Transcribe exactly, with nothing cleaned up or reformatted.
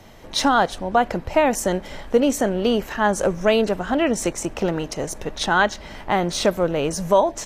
charge. Well, by comparison, the Nissan Leaf has a range of one hundred sixty kilometers per charge, and Chevrolet's Volt